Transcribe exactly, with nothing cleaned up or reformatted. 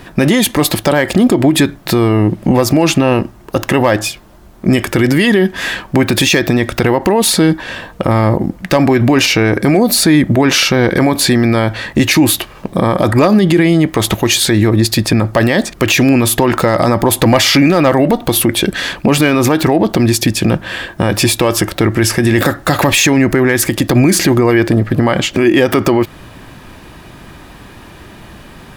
Надеюсь, просто вторая книга будет, возможно, открывать некоторые двери, будет отвечать на некоторые вопросы. Там будет больше эмоций, больше эмоций именно и чувств от главной героини. Просто хочется ее действительно понять, почему настолько она просто машина, она робот, по сути. Можно ее назвать роботом, действительно. Те ситуации, которые происходили. Как, как вообще у нее появляются какие-то мысли в голове, ты не понимаешь. И от этого...